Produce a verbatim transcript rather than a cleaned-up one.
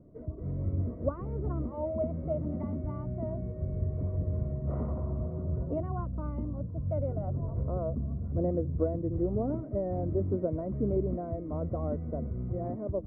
Why is it I'm always saving you guys' asses? You know what, fine, let's just go do this. Uh, my name is Brandon Dumois, and this is a nineteen eighty-nine Mazda R X seven. Yeah, I have a